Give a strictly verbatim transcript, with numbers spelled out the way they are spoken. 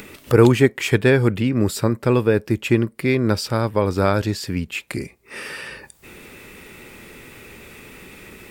Proužek šedého dýmu santalové tyčinky nasával záři svíčky.